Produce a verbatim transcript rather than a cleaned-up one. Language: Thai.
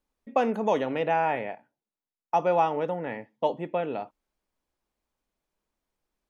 พี่เปิ้ลเขาบอกยังไม่ได้อ่ะเอาไปวางไว้ตรงไหนโต๊ะพี่เปิ้ลเหรอ